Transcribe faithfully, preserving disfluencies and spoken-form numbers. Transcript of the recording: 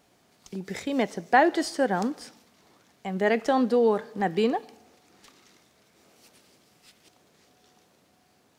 Ik begin met de buitenste rand en werk dan door naar binnen.